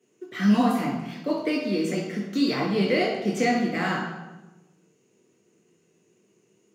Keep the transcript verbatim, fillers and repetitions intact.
방어산 꼭대기에서 이 극기 야외를 개최합니다.